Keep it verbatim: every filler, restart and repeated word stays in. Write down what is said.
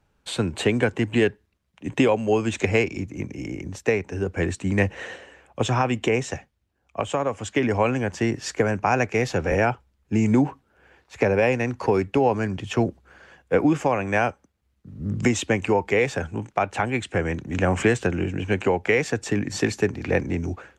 sådan tænker, det bliver det område, vi skal have et, en, en stat, der hedder Palæstina. Og så har vi Gaza. Og så er der forskellige holdninger til, skal man bare lade Gaza være lige nu? Skal der være en anden korridor mellem de to? Udfordringen er, hvis man gjorde Gaza, nu bare et tankeeksperiment, vi laver en flerstatsløsning, hvis man gjorde Gaza til et selvstændigt land lige nu,